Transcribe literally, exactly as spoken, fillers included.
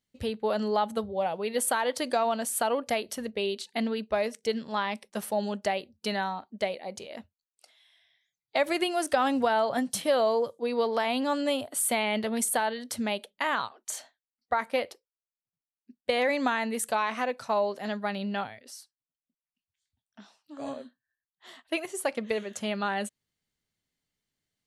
people and love the water. We decided to go on a subtle date to the beach, and we both didn't like the formal date dinner date idea. Everything was going well until we were laying on the sand and we started to make out. Bracket, bear in mind this guy had a cold and a runny nose. Oh, God. I think this is like a bit of a T M I.